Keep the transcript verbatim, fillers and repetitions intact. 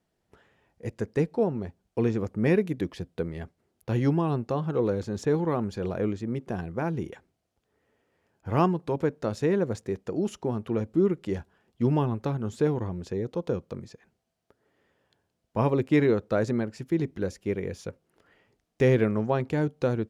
Että tekomme olisivat merkityksettömiä tai Jumalan tahdolla ja sen seuraamisella ei olisi mitään väliä. Raamattu opettaa selvästi, että uskohan tulee pyrkiä Jumalan tahdon seuraamiseen ja toteuttamiseen. Paavali kirjoittaa esimerkiksi Filippiläiskirjeessä: teidän on vain käyttäydyttävä